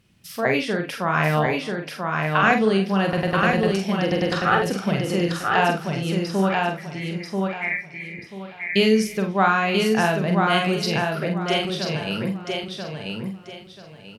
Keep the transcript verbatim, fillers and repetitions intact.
Fraser trial, Fraser trial. I believe one of the, the, I believe one of the consequences, consequences of the employer, of the employer is the rise is of the a rise negligent of credentialing. credentialing.